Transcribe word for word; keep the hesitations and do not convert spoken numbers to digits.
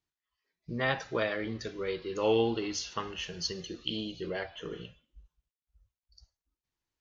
NetWare integrated all these functions into eDirectory.